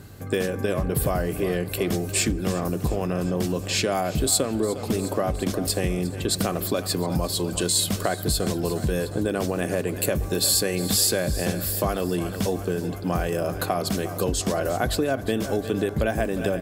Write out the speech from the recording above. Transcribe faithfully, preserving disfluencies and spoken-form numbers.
They're, they're under fire here. Cable shooting around the corner, no look shot. Just something real clean, cropped and contained. Just kind of flexing my muscle, just practicing a little bit. And then I went ahead and kept this same set and finally opened my uh, Cosmic Ghost Rider. Actually, I've been opened it, but I hadn't done